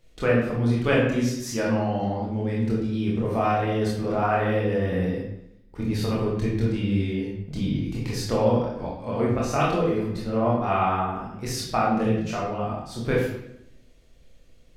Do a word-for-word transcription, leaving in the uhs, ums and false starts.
i famosi twenties siano il momento di provare, esplorare, eh, quindi sono contento di, di- che, che sto, ho, ho in passato e continuerò a espandere, diciamo, la super,